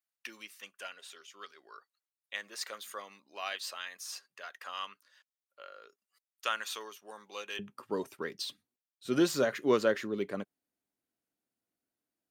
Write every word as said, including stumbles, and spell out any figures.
do we think dinosaurs really were? And this comes from live science dot com. Uh, dinosaurs, warm-blooded, growth rates. So this is actually was actually really kind of